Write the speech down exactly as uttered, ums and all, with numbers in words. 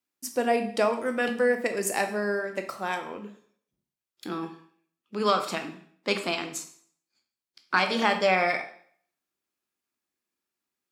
but I don't remember if it was ever the clown. Oh, we loved him. Big fans. Ivy had their